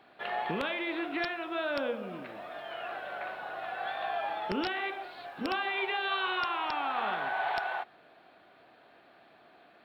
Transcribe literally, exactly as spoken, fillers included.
Ladies and gentlemen, let's play